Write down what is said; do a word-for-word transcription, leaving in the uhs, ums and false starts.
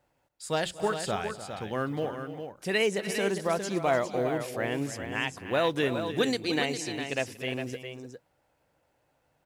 slash courtside to learn more. Today's episode is brought to you by our old friends, Mack Weldon. Wouldn't it be nice if we could have things